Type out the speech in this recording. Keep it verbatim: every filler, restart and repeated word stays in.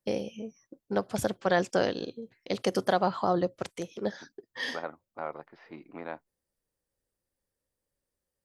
eh, no pasar por alto el, el que tu trabajo hable por ti, ¿no? Claro, la verdad que sí. Mira,